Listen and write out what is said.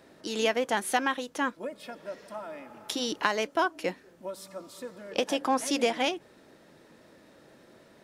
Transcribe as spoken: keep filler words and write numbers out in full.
il y avait un Samaritain qui, à l'époque, était considéré